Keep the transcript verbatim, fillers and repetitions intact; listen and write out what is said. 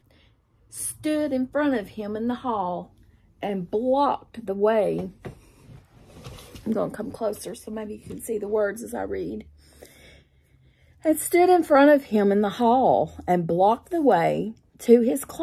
stood in front of him in the hall and blocked the way. I'm going to come closer so maybe you can see the words as I read. And stood in front of him in the hall and blocked the way to his closet.